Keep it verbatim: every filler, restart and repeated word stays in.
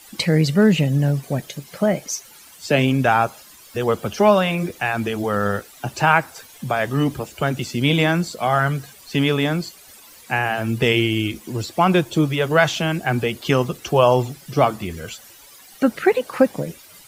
Terry's version of what took place. Saying that they were patrolling and they were attacked by a group of twenty civilians, armed civilians, and they responded to the aggression and they killed twelve drug dealers. But pretty quickly,